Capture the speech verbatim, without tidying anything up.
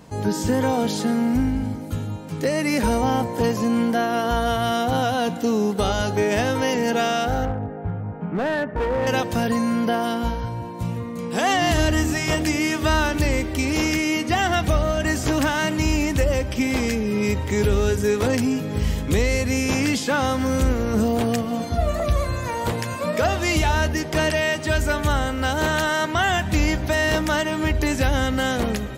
तुझसे रोशन तेरी हवा पे जिंदा, तू बाग है मेरा मैं तेरा परिंदा। है अर्ज़ ये दीवाने की जहाँ भोर सुहानी देखी, एक रोज वही मेरी शाम हो। कभी याद करे जो जमाना, माटी पे मर मिट जाना,